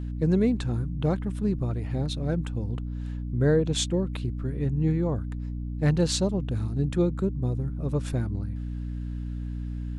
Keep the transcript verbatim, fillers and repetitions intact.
In the meantime, Doctor Fleabody has, I am told, married a storekeeper in New York, and has settled down into a good mother of a family.